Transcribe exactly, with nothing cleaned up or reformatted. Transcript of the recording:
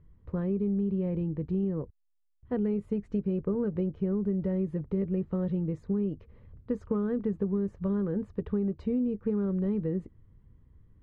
played in mediating the deal. At least sixty people have been killed in days of deadly fighting this week, described as the worst violence between the two nuclear-armed neighbours